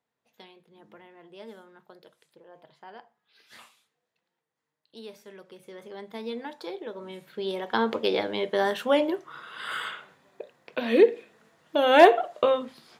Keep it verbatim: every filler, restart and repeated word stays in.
también tenía que ponerme al día, llevaba unos cuantos capítulos atrasada. Y eso es lo que hice básicamente ayer noche. Luego me fui a la cama porque ya me había pegado sueño.